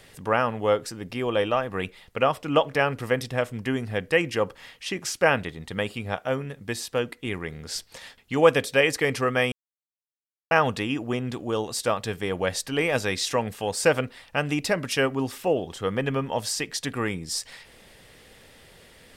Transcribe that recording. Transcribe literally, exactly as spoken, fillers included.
Brown works at the Guiole Library, but after lockdown prevented her from doing her day job, she expanded into making her own bespoke earrings. Your weather today is going to remain cloudy, wind will start to veer westerly as a strong force seven, and the temperature will fall to a minimum of six degrees.